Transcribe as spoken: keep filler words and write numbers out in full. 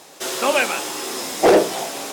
Dov'è va?